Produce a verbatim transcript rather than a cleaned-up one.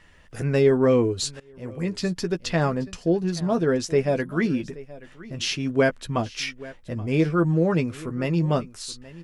Then they arose and went into the town and told his mother as they had agreed. And she wept much, and made her mourning for many months.